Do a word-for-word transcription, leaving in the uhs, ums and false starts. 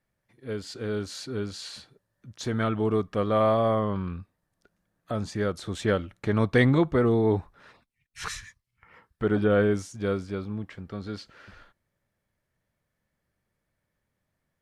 Es, es, es, se me alborota la mm, ansiedad social, que no tengo, pero, pero ya es, ya es, ya es mucho. Entonces,